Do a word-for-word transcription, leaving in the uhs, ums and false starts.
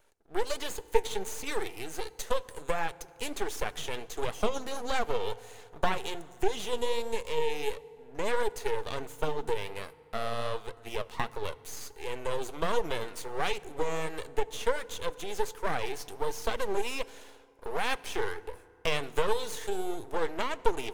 Religious fiction series took that intersection to a whole new level by envisioning a narrative unfolding of the apocalypse in those moments right when the Church of Jesus Christ was suddenly raptured, and those who were not believers